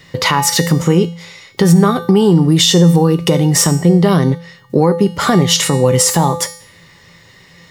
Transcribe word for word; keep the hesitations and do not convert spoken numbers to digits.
a task to complete, does not mean we should avoid getting something done or be punished for what is felt.